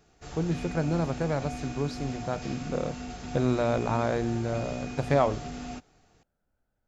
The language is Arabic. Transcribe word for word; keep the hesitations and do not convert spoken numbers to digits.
كل الفكرة ان انا بتابع بس البروسيسنج بتاعت ال- ال- الع- التفاعل.